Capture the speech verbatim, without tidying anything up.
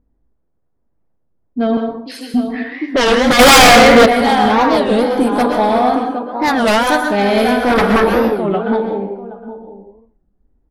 Đâu. Đấy là việc mà nó như thế thì con có tham gia các cái câu lạc bộ câu lạc bộ